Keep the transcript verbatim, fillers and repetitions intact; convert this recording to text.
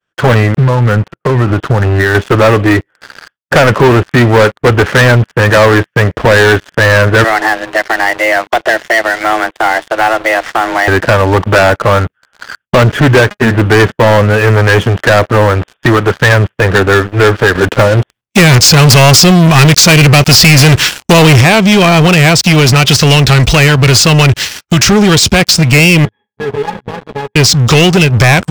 twenty moments over the twenty years. So that'll be kind of cool to see what, what the fans think. I always think players, fans, everyone has a different idea of what their favorite moments are. So that'll be a fun way to kind of look back on on two decades of baseball in the in the nation's capital and see what the fans think are their their favorite times. Yeah, it sounds awesome. I'm excited about the season. While we have you, I want to ask you, as not just a longtime player, but as someone who truly respects the game, this golden at bat